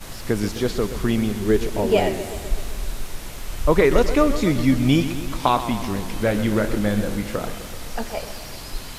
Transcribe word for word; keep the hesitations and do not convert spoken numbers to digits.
Because it's just so creamy and rich already. Yes. Okay, let's go to unique coffee drink that you recommend that we try. Okay.